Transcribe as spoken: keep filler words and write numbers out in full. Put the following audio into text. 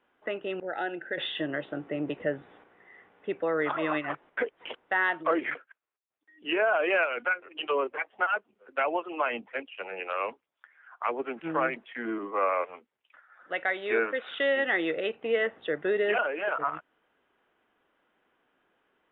thinking we're unchristian or something because people are reviewing us badly. You, yeah, yeah. That, you know, that's not, that wasn't my intention, you know. I wasn't mm-hmm. trying to... Um, like, are you give, Christian? Are you atheist or Buddhist? Yeah, yeah. I,